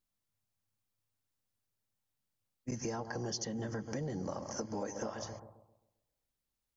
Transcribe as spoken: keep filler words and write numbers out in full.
Maybe the alchemist had never been in love, the boy thought.